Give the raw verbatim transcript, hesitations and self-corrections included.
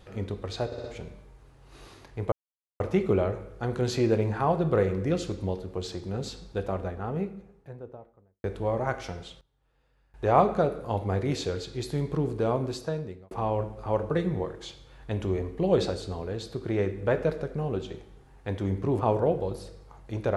into perception. In particular, I'm considering how the brain deals with multiple signals that are dynamic and that are connected to our actions. The outcome of my research is to improve the understanding of how our brain works and to employ such knowledge to create better technology and to improve how robots interact